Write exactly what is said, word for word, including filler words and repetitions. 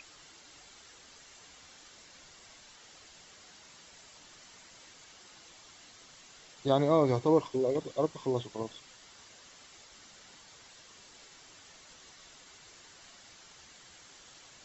يعني اه يعتبر خل- قربت قربت اخلصه خلاص.